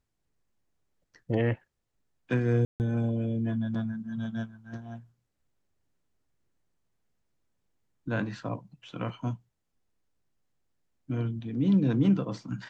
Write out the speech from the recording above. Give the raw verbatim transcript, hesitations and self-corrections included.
ايه. آه، نا- نا- نا- نا- نا- نا- نا- نا. لا دي صعبة بصراحة. مين مين ده أصلا؟